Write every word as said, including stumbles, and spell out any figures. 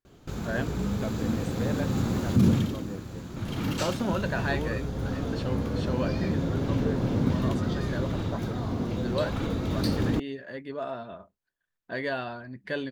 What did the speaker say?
فاهم؟ طب بالنسبة لك بتحب الأبيض ليه؟ انت اصلا هقول لك على حاجه، انت انت شو- شوقتني للابيض، وانا اصلا شكلي هروح افتحه دلوقتي، وبعد كده ايه اجي بقى، اجي نتكلم